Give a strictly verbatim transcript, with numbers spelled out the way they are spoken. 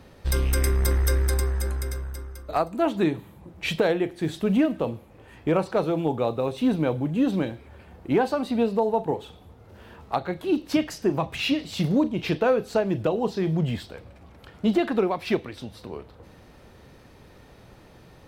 Однажды, читая лекции студентам и рассказывая много о даосизме, о буддизме, я сам себе задал вопрос. А какие тексты вообще сегодня читают сами даосы и буддисты? Не те, которые вообще присутствуют.